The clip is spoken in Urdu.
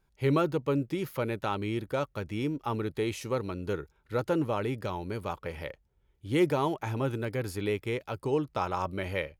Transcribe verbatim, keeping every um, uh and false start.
ہیمادپنتی فن تعمیر کا قدیم امرتیشور مندر رتن واڑی گاؤں میں واقع ہے۔ یہ گاؤں احمد نگر ضلع کے اکول تالاب میں ہے۔